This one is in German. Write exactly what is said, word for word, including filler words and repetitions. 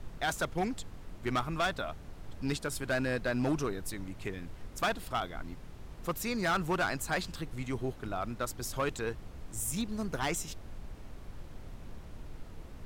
Erster Punkt, wir machen weiter. Nicht, dass wir deine, dein Mojo jetzt irgendwie killen. Zweite Frage, Anni. Vor zehn Jahren wurde ein Zeichentrickvideo hochgeladen, das bis heute siebenunddreißig